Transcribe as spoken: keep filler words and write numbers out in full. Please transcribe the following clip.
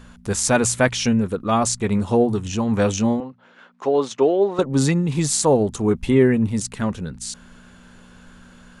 The satisfaction of at last getting hold of Jean Valjean caused all that was in his soul to appear in his countenance.